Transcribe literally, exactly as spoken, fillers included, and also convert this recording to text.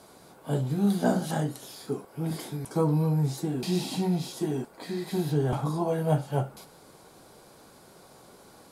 じゅうさんさいですよ。そして、感動して、失神して、救急車で運ばれました。